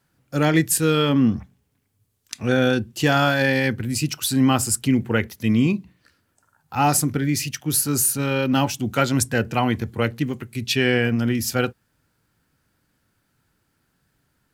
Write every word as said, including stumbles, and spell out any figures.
Ралица, тя е преди всичко се занимава с кинопроектите ни. Аз съм преди всичко с, наобщо да кажем, с театралните проекти, въпреки че, нали, сферата